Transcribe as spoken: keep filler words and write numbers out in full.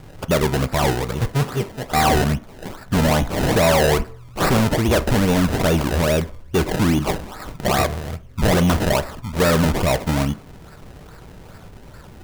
better than if I would have. Um, anyway, so, twenty-three got put in place ahead this week, uh, better myself, very myself, point.